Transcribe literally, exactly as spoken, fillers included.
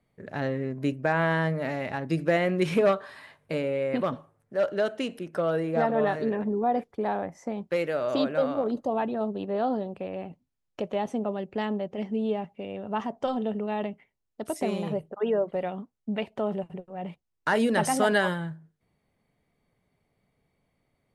al Big Bang, eh, al Big Ben, digo, eh, bueno, lo, lo típico, Claro, digamos, la- los el- lugares claves, sí. pero Sí, tengo lo, visto varios videos en que, que te hacen como el plan de tres días, que vas a todos los lugares. Después terminas sí, destruido, pero ves todos los lugares. hay una Sacás la foto. zona,